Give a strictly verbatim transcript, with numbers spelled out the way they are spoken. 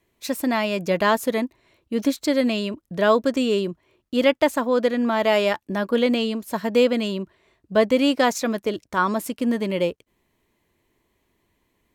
രാക്ഷസനായ ജടാസുരൻ യുധിഷ്ഠിരനെയും ദ്രൗപദിയെയും ഇരട്ട സഹോദരന്മാരായ നകുലനെയും സഹദേവനെയും ബദരികാശ്രമത്തിൽ താമസിക്കുന്നതിനിടെ